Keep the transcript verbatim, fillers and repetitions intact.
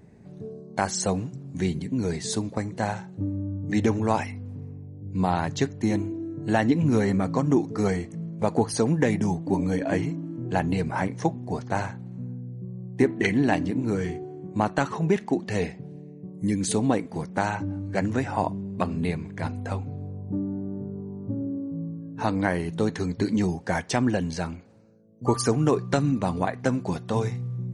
Ta sống vì những người xung quanh ta, vì đồng loại, mà trước tiên là những người mà có nụ cười và cuộc sống đầy đủ của người ấy là niềm hạnh phúc của ta. Tiếp đến là những người mà ta không biết cụ thể, nhưng số mệnh của ta gắn với họ bằng niềm cảm thông. Hàng ngày tôi thường tự nhủ cả trăm lần rằng cuộc sống nội tâm và ngoại tâm của tôi